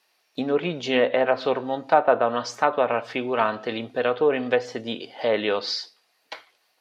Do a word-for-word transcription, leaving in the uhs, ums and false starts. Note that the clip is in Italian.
In origine era sormontata da una statua raffigurante l'imperatore in veste di Helios.